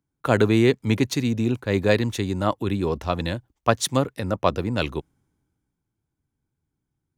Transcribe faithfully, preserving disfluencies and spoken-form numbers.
കടുവയെ മികച്ച രീതിയിൽ കൈകാര്യം ചെയ്യുന്ന ഒരു യോദ്ധാവിന് പച്മർ എന്ന പദവി നൽകും.